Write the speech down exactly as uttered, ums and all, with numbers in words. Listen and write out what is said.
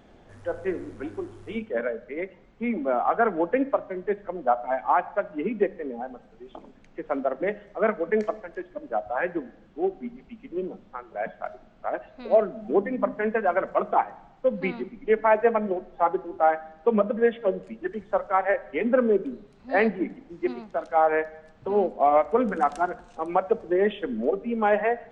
जैसे बिल्कुल सही कह रहे थे कि अगर वोटिंग परसेंटेज कम जाता है, आज तक यही देखने में आया मध्य प्रदेश के संदर्भ में, अगर वोटिंग परसेंटेज कम जाता है जो वो बीजेपी के लिए नुकसानदायक साबित होता है, और वोटिंग परसेंटेज अगर बढ़ता है तो बीजेपी के लिए फायदेमंद साबित होता है। तो मध्य प्रदेश में बीजेपी की सरकार है, केंद्र में भी एनडीए की बीजेपी की सरकार है, तो आ, कुल मिलाकर मध्य प्रदेश मोदीमय है